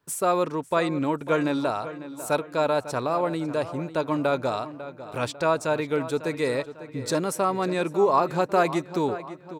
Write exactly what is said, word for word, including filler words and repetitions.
ಸಾವಿರ್ ರೂಪಾಯಿ ನೋಟ್ಗಳ್ನೆಲ್ಲ ಸರ್ಕಾರ ಚಲಾವಣೆಯಿಂದ ಹಿಂತಗೊಂಡಾಗ ಭ್ರಷ್ಟಾಚಾರಿಗಳ್ ಜೊತೆಗೆ ಜನಸಾಮಾನ್ಯರ್ಗೂ ಆಘಾತ ಆಗಿತ್ತು.